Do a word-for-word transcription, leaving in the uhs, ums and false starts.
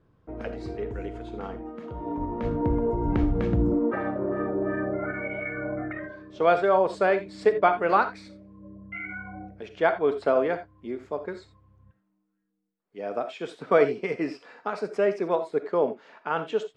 Eddie's a bit ready for tonight. So as I always say, sit back, relax. As Jack will tell you, you fuckers. Yeah, that's just the way he is. That's a taste of what's to come. And just